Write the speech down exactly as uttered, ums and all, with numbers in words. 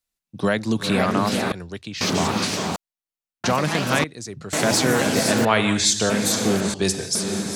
Greg Lukianoff, and Ricky Schlock. Jonathan Haidt is a professor at the N Y U Stern School of Business.